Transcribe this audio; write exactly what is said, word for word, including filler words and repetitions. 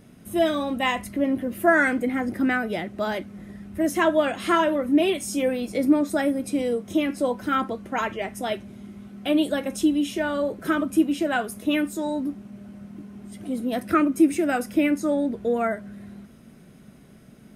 film that's been confirmed and hasn't come out yet, but for this How, How I Would Have Made It series is most likely to cancel comic book projects, like any like a T V show, comic book T V show that was canceled. Excuse me, a comic book T V show that was canceled, or